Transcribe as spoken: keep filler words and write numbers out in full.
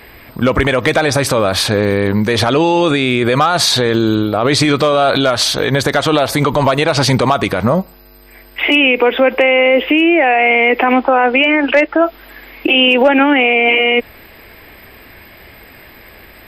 Lo primero, ¿qué tal estáis todas? Eh, de salud y demás, el, habéis sido todas las, en este caso, las cinco compañeras asintomáticas, ¿no? Sí, por suerte sí, eh, estamos todas bien, el resto. Y bueno, eh...